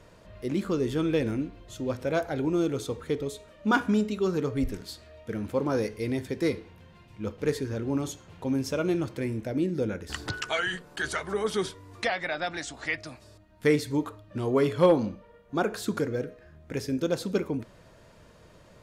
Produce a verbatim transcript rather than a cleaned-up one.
El hijo de John Lennon subastará algunos de los objetos más míticos de los Beatles, pero en forma de N F T. Los precios de algunos comenzarán en los treinta mil dólares. ¡Ay, qué sabrosos! ¡Qué agradable sujeto! Facebook No Way Home. Mark Zuckerberg presentó la supercomputadora